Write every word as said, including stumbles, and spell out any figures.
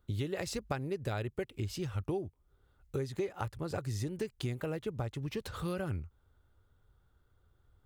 ییٚلہ اسہ پننہ دارِ پیٹھٕ اے سی ہٹوو، أسۍ گٔیہ اتھ منٛز اکھ زندٕ كینكہٕ لچہِ بچہٕ وٕچھتھ حٲران۔